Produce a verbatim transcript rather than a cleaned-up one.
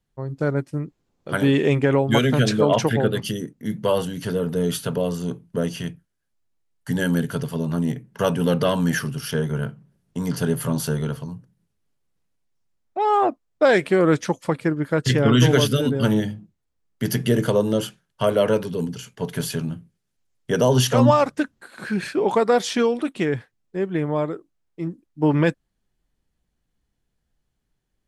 O internetin Hani bir engel diyorum ki olmaktan hani böyle çıkalı çok oldu. Afrika'daki ül- bazı ülkelerde işte bazı belki Güney Amerika'da falan hani radyolar daha mı meşhurdur şeye göre. İngiltere'ye, Fransa'ya göre falan. Aa, belki öyle çok fakir birkaç yerde Teknolojik olabilir açıdan yani. hani bir tık geri kalanlar hala radyoda mıdır podcast yerine? Ya da Ama alışkanlık. artık o kadar şey oldu ki, ne bileyim var in- bu